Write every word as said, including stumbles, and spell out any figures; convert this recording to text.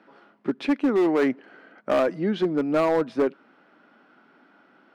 particularly uh, using the knowledge that